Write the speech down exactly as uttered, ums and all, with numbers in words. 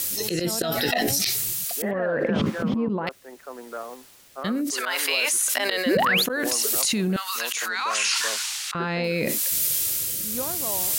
It is self-defense. Or if he lied to my face, and in an effort to know the truth, I... Your role